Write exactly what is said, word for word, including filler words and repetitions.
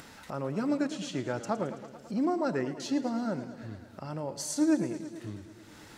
あの山口氏が多分今まで一番、うん、あのすぐに、うん、